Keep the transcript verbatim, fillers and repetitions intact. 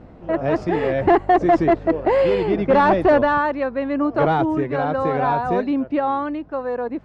Eh sì, eh. sì, sì. Vieni, vieni grazie a Dario, benvenuto grazie, a Fulvio, grazie, allora, grazie. Olimpionico, vero di